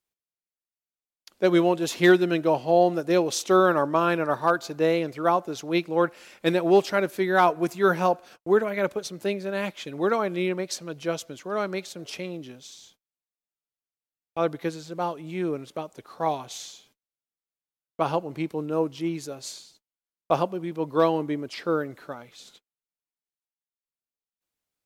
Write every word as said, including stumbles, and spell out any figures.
That we won't just hear them and go home, that they will stir in our mind and our heart today and throughout this week, Lord, and that we'll try to figure out, with your help, where do I got to put some things in action? Where do I need to make some adjustments? Where do I make some changes? Father, because it's about you and it's about the cross. It's about helping people know Jesus. It's about helping people grow and be mature in Christ.